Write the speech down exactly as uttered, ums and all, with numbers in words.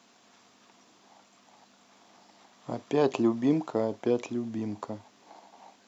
опять любимка опять любимка